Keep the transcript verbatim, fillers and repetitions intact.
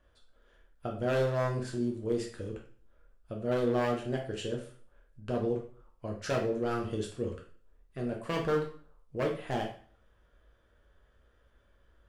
a very long sleeve waistcoat, a very large neckerchief, doubled or trebled round his throat, and a crumpled white hat